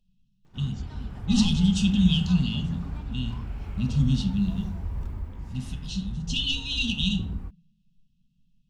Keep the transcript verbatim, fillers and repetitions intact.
嗯，我小时候去动物园看老虎，嗯，我特别喜欢老虎。你发誓，我说将来我也养一个。